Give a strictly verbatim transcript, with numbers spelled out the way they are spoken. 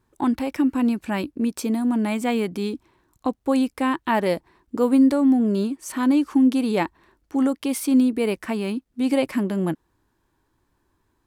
अन्थाइ खाम्फानिफ्राय मिथिनो मोननाय जायो दि अप्पयिका आरो गविन्द मुंनि सानै खुंगिरिया पुलकेशीनि बेरेखायै बिग्रायखांदोंमोन।